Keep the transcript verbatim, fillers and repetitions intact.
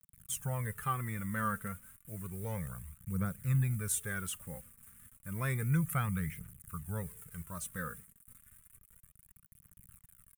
strong economy in America over the long run without ending this status quo and laying a new foundation for growth and prosperity.